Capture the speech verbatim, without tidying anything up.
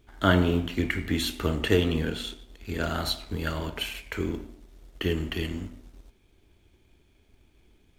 I need you to be spontaneous. He asked me out to Din Din.